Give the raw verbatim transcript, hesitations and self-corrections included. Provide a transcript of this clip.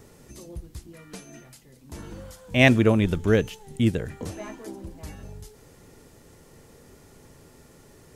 And we don't need the bridge either.